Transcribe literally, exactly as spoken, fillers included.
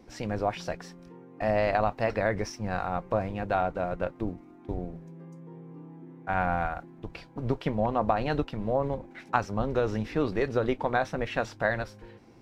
Sim, mas eu acho sexy. É, ela pega, ergue assim a, a bainha da, da, da, do, do, a, do, do kimono, a bainha do kimono, as mangas, enfia os dedos ali, começa a mexer as pernas.